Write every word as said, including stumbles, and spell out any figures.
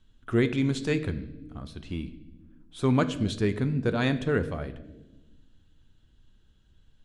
"Greatly mistaken," answered he, "so much mistaken that I am terrified."